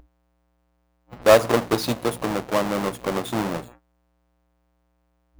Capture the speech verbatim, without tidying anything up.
Das golpecitos como cuando nos conocimos.